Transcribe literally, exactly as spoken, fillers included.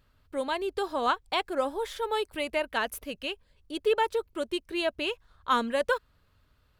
প্রমাণিত হওয়া এক রহস্যময় ক্রেতার কাছ থেকে ইতিবাচক প্রতিক্রিয়া পেয়ে আমরা তো